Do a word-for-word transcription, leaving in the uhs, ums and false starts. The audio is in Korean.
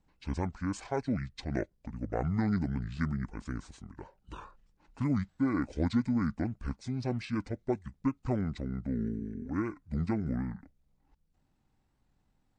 재산 피해 사조 이천억, 그리고 만 명이 넘는 이재민이 발생했었습니다. 네. 그리고 이때 거제도에 있던 백순삼 씨의 텃밭 육백 평 정도의 농작물